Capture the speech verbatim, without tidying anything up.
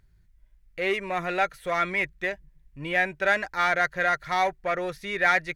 एहि महलक स्वामित्व, नियंत्रण आ रखरखाव पड़ोसी राज्य